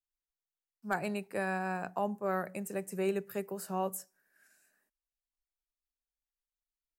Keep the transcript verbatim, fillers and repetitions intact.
waarin ik uh, amper intellectuele prikkels had.